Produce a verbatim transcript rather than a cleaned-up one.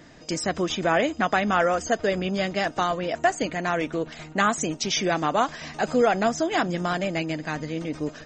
တင်ဆက်ဖို့ရှိပါတယ်။နောက်ပိုင်းမှာတော့ဆက်သွယ်မေးမြန်းခန်းအပါအဝင်အပတ်စဉ်ကဏ္ဍတွေကိုနားဆင်ကြည့်ရှုရမှာပါ။အခုတော့နောက်ဆုံးရမြန်မာနဲ့နိုင်ငံတကာသတင်းတွေကို